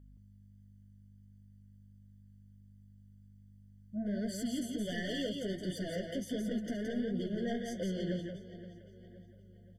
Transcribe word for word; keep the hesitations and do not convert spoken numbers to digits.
No, sí, sí hay, este, tú sabes que siempre están los indígenas, eh, los